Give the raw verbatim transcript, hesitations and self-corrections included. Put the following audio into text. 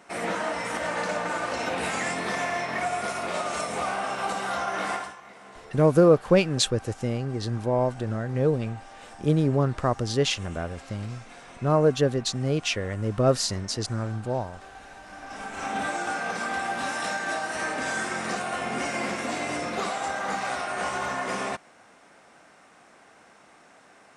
And although acquaintance with a thing is involved in our knowing any one proposition about a thing, knowledge of its nature in the above sense is not involved.